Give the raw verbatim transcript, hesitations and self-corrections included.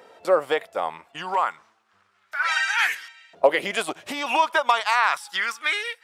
our victim. You run. Okay, he just, he looked at my ass. Excuse me?